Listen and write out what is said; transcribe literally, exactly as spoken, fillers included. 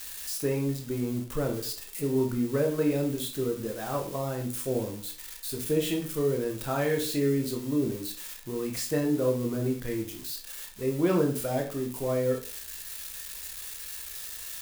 things being premised, it will be readily understood that outline forms sufficient for an entire series of lunas will extend over many pages. They will, in fact, require